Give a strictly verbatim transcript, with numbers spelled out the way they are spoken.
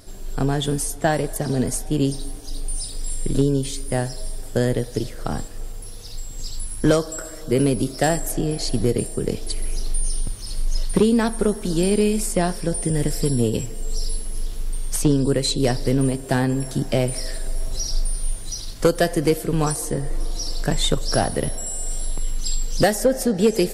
am ajuns stareța mănăstirii, liniștea fără prihan, loc de meditație și de reculegere. Prin apropiere se află o tânără femeie, singură și ea pe nume Tan Ki Eh, tot atât de frumoasă ca și o cadră. Dar soțul bietei